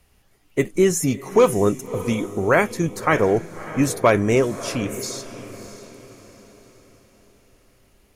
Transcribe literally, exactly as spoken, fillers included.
It is the equivalent of the Ratu title used by male chiefs.